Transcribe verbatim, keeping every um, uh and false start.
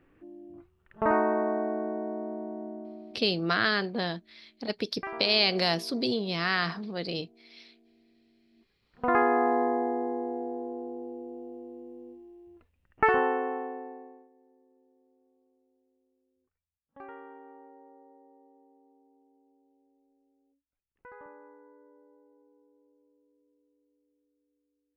Queimada, era pique-pega, subir em árvore.